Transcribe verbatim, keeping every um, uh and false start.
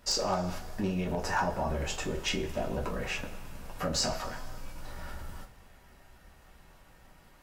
of being able to help others to achieve that liberation from suffering.